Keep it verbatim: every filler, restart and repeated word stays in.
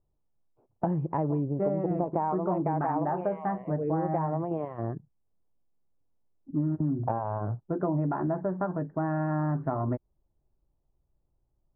Ơi, ai quy cũng cũng cũng cao cao cuối lắm, cùng thì cao cao bạn lắm đã xuất sắc nghe, vượt quy cũng cao qua. lắm đó nghe. Ừm, À, cuối cùng thì bạn đã xuất sắc vượt qua trò